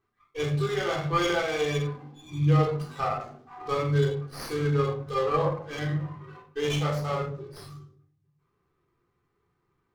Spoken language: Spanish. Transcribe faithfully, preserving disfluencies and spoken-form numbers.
Estudia en la escuela de Llotja, donde se doctoró en Bellas Artes.